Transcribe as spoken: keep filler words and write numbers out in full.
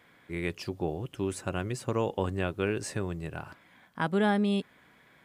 에게 주고 두 사람이 서로 언약을 세우니라. 아브라함이